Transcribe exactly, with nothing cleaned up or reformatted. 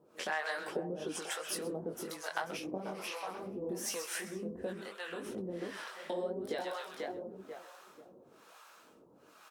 kleine komische Situation, wo sie diese Anspannung ein bisschen fühlen können in der Luft. Und ja, ja.